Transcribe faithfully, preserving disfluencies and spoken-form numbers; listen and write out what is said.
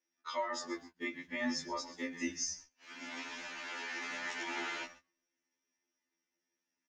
Cars with baby pants was fifties.